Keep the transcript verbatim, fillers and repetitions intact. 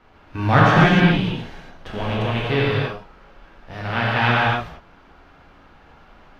March nineteenth, twenty twenty-two, and I have